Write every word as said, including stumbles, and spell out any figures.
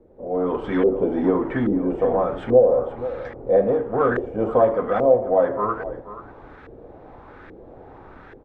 oil seal to the O two is a lot smaller. And it works just like a valve wiper.